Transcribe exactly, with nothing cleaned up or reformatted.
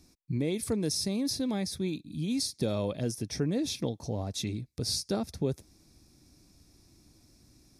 Made from the same semi-sweet yeast dough as the traditional kolache, but stuffed with